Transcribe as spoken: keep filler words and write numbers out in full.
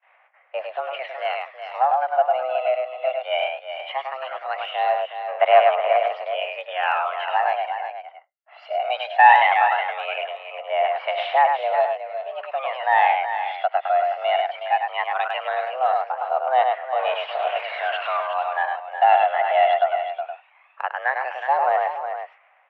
И в том числе словно подменили людей. Сейчас они воплощают древний греческий идеал человека. Все мечтали об этом мире, где все счастливы, и никто не знает, что такое смерть, как неотвратимое зло, способное уничтожить все, что угодно, даже надежду. Однако самое